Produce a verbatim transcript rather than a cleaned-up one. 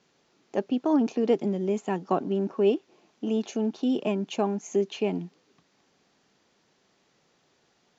The People included in The list Are Godwin Koay, Lee Choon Kee and Chong Tze Chien.